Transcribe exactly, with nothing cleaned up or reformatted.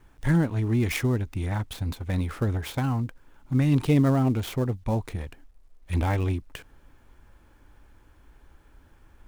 Apparently reassured at the absence of any further sound, a man came around a sort of bulkhead, and I leaped.